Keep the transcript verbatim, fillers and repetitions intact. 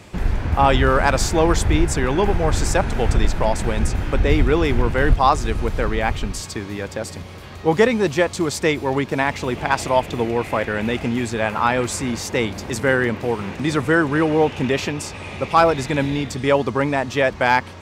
Uh, you're at a slower speed, so you're a little bit more susceptible to these crosswinds, but they really were very positive with their reactions to the uh, testing. Well, getting the jet to a state where we can actually pass it off to the warfighter and they can use it at an I O C state is very important. These are very real-world conditions. The pilot is going to need to be able to bring that jet back